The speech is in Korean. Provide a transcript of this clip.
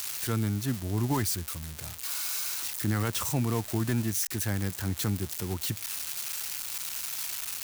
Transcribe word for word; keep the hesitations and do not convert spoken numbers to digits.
들었는지 모르고 있을 겁니다. 그녀가 처음으로 골든디스크 사인에 당첨됐다고 기,